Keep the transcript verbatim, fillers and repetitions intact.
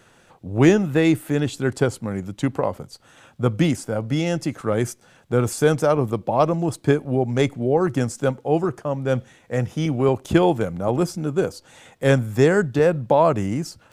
When they finish their testimony, the two prophets, the beast, that will be Antichrist, that ascends out of the bottomless pit, will make war against them, overcome them, and he will kill them. Now listen to this. And their dead bodies